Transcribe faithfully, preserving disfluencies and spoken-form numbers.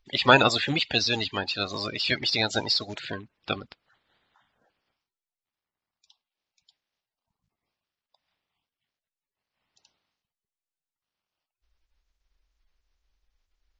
Ich meine, also für mich persönlich meinte ich das. Also ich würde mich die ganze Zeit nicht so gut fühlen damit.